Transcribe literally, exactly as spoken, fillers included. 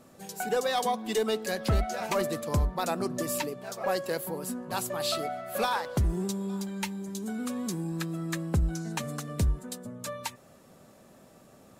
See the way I walk, you they make a trip. Boys they talk, but I know they sleep. White Air Force, that's my shit. Fly.